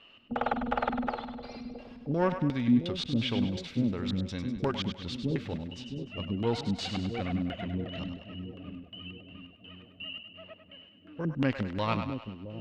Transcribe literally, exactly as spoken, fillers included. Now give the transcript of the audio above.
More through the use of specialized fillers means an important display formats of the Wilson and American woodcut. We're making a lot of